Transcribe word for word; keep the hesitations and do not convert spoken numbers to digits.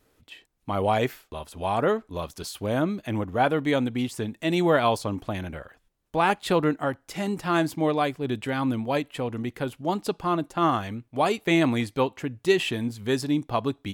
My wife loves water, loves to swim, and would rather be on the beach than anywhere else on planet Earth. Black children are ten times more likely to drown than white children because once upon a time, white families built traditions visiting public beaches